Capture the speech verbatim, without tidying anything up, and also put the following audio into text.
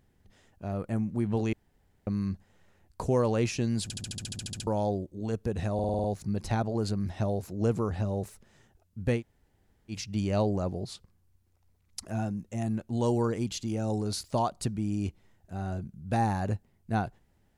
Uh, and we believe um, correlations for all lipid health, metabolism health, liver health, H D L levels. Um, and lower H D L is thought to be uh, bad. Now,